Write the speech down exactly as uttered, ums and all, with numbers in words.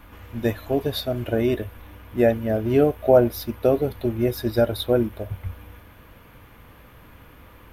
dejó de sonreír, y añadió cual si todo estuviese ya resuelto: